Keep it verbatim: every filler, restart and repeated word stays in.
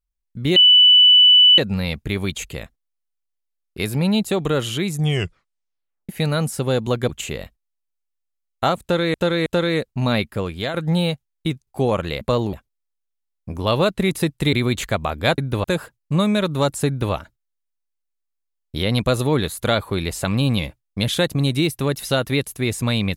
Бедные привычки. Изменить образ жизни и финансовое благополучие. Авторы, авторы, авторы Майкл Ярдни и Корли Полу. Глава тридцать три. Привычка богатых, номер двадцать два. Я не позволю страху или сомнению мешать мне действовать в соответствии с моими